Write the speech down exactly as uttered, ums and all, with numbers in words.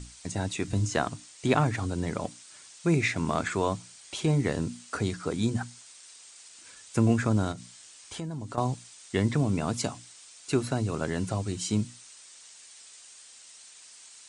大家去分享第二章的内容。为什么说天人可以合一呢？曾公说呢，天那么高，人这么渺小，就算有了人造卫星，